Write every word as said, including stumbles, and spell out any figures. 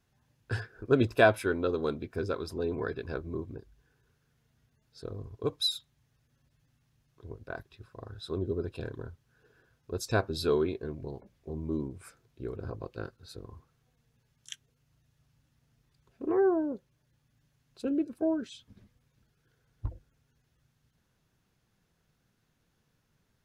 Let me capture another one because that was lame where I didn't have movement. So, oops. I went back too far. So let me go with the camera. Let's tap a Zoe and we'll we'll move Yoda. How about that? So send me the force.